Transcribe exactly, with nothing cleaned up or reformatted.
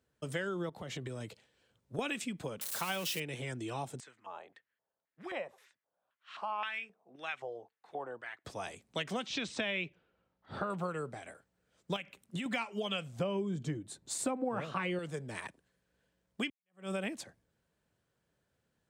A very real question would be like, what if you put Kyle Shanahan, the offensive mind, with high-level quarterback play? Like, let's just say Herbert or better. Like, you got one of those dudes somewhere right. higher than that. We never know that answer.